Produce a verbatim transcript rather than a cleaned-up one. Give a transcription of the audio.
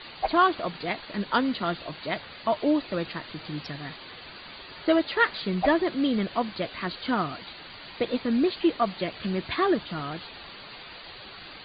Charged objects and uncharged objects are also attracted to each other. So attraction doesn't mean an object has charge, but if a mystery object can repel a charge,